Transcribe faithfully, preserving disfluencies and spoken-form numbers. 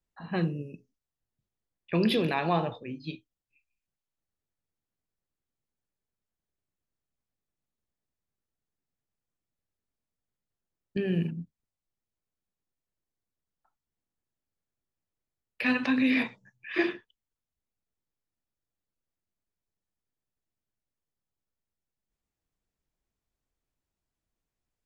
很永久难忘的回忆。嗯，开了半个月。